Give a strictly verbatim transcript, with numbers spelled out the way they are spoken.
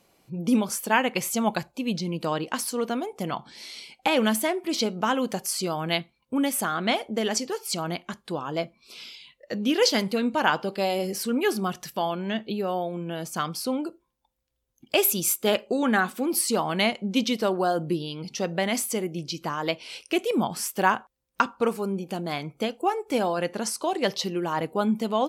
dimostrare che siamo cattivi genitori? Assolutamente no. È una semplice valutazione, un esame della situazione attuale. Di recente ho imparato che sul mio smartphone, io ho un Samsung, esiste una funzione digital well-being, cioè benessere digitale, che ti mostra approfonditamente quante ore trascorri al cellulare, quante volte